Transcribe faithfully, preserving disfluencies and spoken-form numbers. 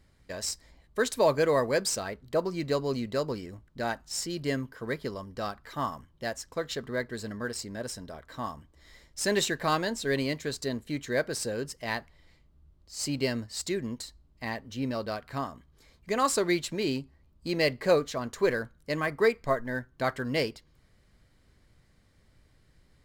Yes. First of all, go to our website, w w w dot c d i m curriculum dot com. That's Clerkship Directors in Emergency Medicine dot com. Send us your comments or any interest in future episodes at c d i m student at gmail dot com. You can also reach me, eMedCoach, on Twitter, and my great partner, Doctor Nate,